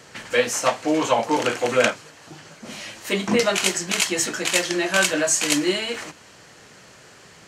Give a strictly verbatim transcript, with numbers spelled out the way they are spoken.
ben, ça pose encore des problèmes. Felipe Valquexby, qui est secrétaire général de la C N E,